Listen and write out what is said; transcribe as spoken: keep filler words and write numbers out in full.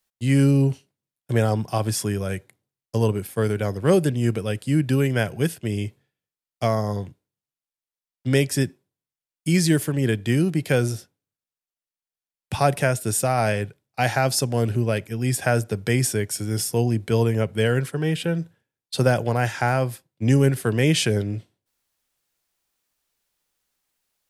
you, I mean, I'm obviously like a little bit further down the road than you, but like you doing that with me, um, makes it easier for me to do because podcast aside, I have someone who like at least has the basics and is slowly building up their information so that when I have new information,